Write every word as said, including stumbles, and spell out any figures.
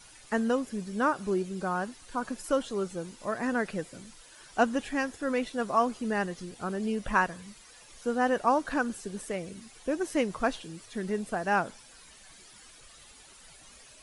And those who do not believe in God talk of socialism or anarchism, of the transformation of all humanity on a new pattern, so that it all comes to the same. They're the same questions turned inside out.